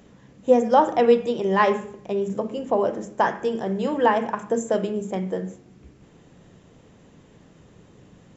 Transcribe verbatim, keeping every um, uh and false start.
he has lost everything in life and is looking forward to starting a new life after serving his sentence